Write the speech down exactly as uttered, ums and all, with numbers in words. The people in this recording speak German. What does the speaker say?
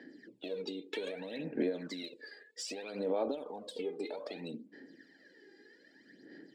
Wir haben die Pyrenäen, wir haben die Sierra Nevada und wir haben die Apennin.